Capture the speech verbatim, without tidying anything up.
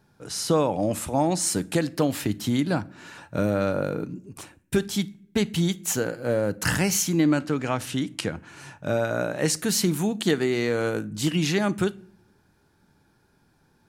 sort en France. Quel temps fait-il ? euh, Petite pépite euh, très cinématographique. Euh, est-ce que c'est vous qui avez euh, dirigé un peu